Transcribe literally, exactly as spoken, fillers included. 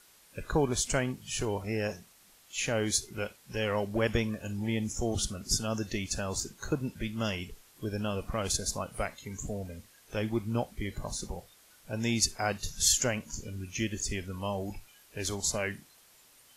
A cordless train saw here shows that there are webbing and reinforcements and other details that couldn't be made with another process like vacuum forming. They would not be possible, and these add to the strength and rigidity of the mould. There's also